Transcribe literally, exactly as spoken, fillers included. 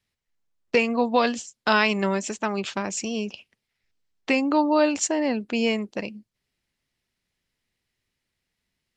Tengo bolsa. Ay, no, eso está muy fácil. Tengo bolsa en el vientre.